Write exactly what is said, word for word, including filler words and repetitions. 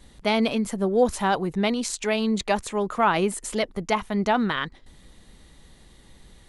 Then into the water, with many strange guttural cries, slipped the deaf and dumb man.